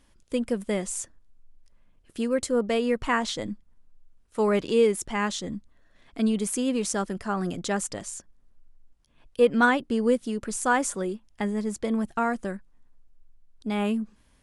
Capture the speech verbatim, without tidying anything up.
Think of this. If you were to obey your passion, for it is passion, and you deceive yourself in calling it justice, it might be with you precisely as it has been with Arthur. Nay,